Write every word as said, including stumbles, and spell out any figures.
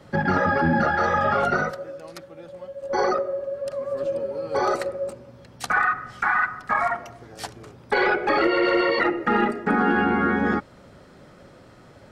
Is it only for this one? The first one was. I forgot how to do it.